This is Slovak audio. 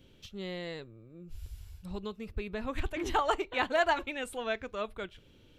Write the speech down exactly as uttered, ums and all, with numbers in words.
hodnotných príbehoch a tak ďalej. Ja hľadám iné slovo, ako to obkoč.